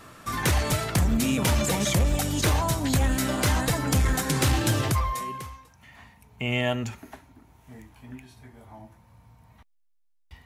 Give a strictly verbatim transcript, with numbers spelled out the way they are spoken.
And hey, can you just take that home?